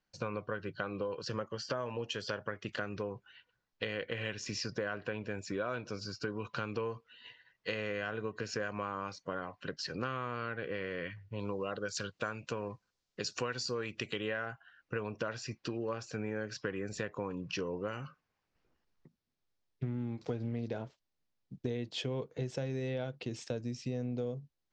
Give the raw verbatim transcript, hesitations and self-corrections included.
estando practicando, se me ha costado mucho estar practicando eh, ejercicios de alta intensidad, entonces estoy buscando eh, algo que sea más para flexionar, eh, en lugar de hacer tanto esfuerzo. Y te quería preguntar si tú has tenido experiencia con yoga. Mm, pues mira, de hecho, esa idea que estás diciendo